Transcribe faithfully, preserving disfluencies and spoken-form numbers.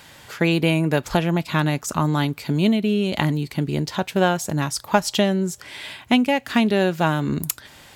creating the Pleasure Mechanics online community, and you can be in touch with us and ask questions and get kind of um,